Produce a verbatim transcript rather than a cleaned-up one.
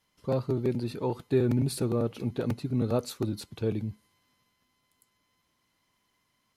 An der Aussprache werden sich auch der Ministerrat und der amtierende Ratsvorsitz beteiligen.